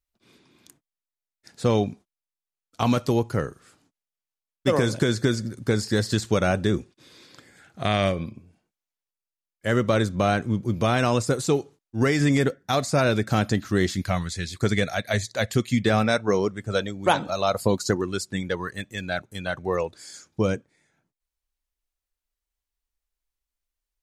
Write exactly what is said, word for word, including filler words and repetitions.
So I'm going to throw a curve because because because because that's just what I do. Um, everybody's buying, we, we're buying all this stuff. So raising it outside of the content creation conversation, because again, I, I, I took you down that road because I knew we right. had a lot of folks that were listening that were in, in that in that world. But